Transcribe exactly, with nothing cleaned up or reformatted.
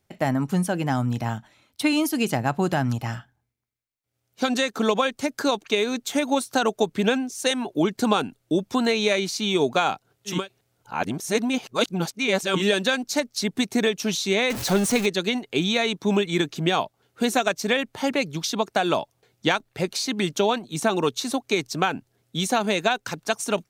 했다는 분석이 나옵니다. 최인수 기자가 보도합니다. 현재 글로벌 테크 업계의 최고 스타로 꼽히는 샘 올트먼 오픈에이아이 씨이오가 주말 아님 샘이 일 년 전 챗 지피티를 출시해 전 세계적인 에이아이 붐을 일으키며 회사 가치를 팔백육십억 달러, 약 백십일조 원 이상으로 치솟게 했지만 이사 회가 갑작스럽게